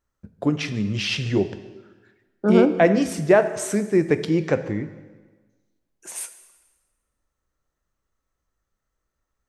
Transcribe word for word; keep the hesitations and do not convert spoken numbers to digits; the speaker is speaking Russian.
конченый нищеёб. Угу. И они сидят, сытые такие коты, с